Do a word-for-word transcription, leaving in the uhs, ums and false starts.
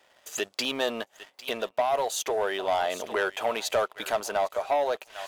the demon in the bottle storyline where Tony Stark becomes an alcoholic,